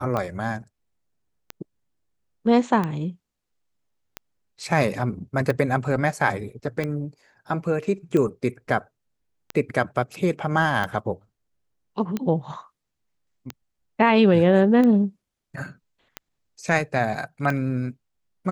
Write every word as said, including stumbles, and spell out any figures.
อร่อยมากแม่สายใช่อำมันจะเป็นอำเภอแม่สายจะเป็นอำเภอที่อยู่ติดกับติดกับประเทศพม่าครับผมโอ้โหไกลเหมือนกันนะนั่นใช่แต่มัน